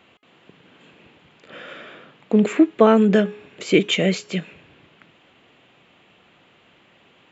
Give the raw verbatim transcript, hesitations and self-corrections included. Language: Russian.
кунг фу панда все части